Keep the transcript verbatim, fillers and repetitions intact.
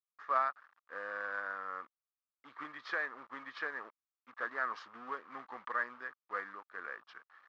fa eh, i quindicenne, un quindicenne italiano su due non comprende quello che legge.